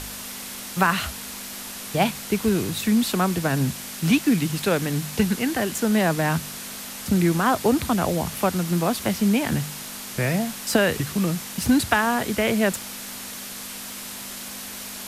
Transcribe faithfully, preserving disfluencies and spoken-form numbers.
var, ja, det kunne jo synes, som om det var en ligegyldig historie, men den endte altid med at være, som vi jo meget undrende over, for den, den var også fascinerende. Ja, ja. Så det kunne noget. Jeg synes bare i dag her,